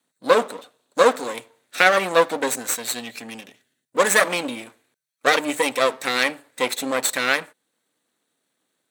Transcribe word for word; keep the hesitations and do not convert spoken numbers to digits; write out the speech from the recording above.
Local. Locally, highlighting local businesses in your community. What does that mean to you? A lot of you think, oh, time, takes too much time.